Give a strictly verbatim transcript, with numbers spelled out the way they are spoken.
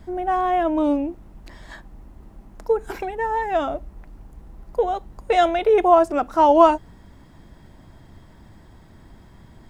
ไม่ได้อะมึงกูทำไม่ได้อะกูว่ากูยังไม่ดีพอสำหรับเขาอะ